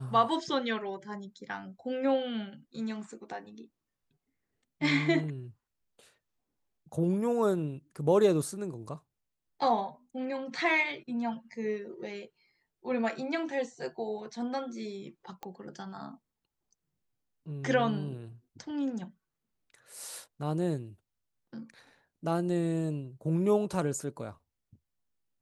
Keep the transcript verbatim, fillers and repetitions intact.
마법소녀로 다니기랑 공룡 인형 쓰고 다니기. 음, 공룡은 그 머리에도 쓰는 건가? 어, 공룡 탈 인형 그 왜 우리 막 인형 탈 쓰고 전단지 받고 그러잖아. 그런 음, 통인형. 나는, 응. 나는 공룡 탈을 쓸 거야.